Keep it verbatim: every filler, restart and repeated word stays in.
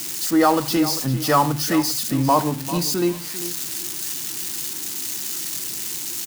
triologies and geometries to be modeled easily